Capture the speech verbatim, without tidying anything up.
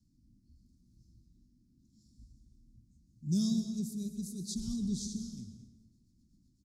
Now, if a, if a child is shy,